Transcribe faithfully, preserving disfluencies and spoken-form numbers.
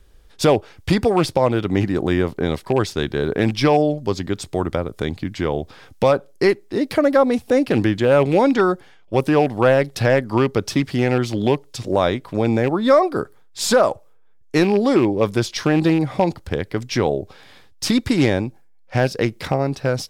So people responded immediately, and of course they did. And Joel was a good sport about it. Thank you, Joel. But it, it kind of got me thinking, B J. I wonder what the old ragtag group of T P Ners looked like when they were younger. So, in lieu of this trending hunk pic of Joel, T P N has a contest